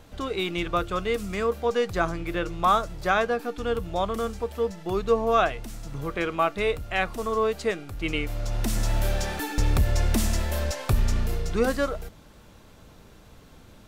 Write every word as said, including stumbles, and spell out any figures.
তো এই নির্বাচনে মেয়র পদে জাহাঙ্গীরের মা জায়েদা খাতুনের মনোনয়নপত্র বৈধ হওয়ায় ভোটের মাঠে এখনো রয়েছেন তিনি। দুই হাজার